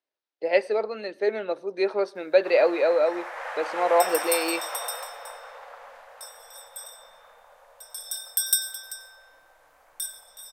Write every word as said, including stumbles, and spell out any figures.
تحس برضه ان الفيلم المفروض يخلص من بدري قوي قوي قوي، بس مره واحده تلاقي ايه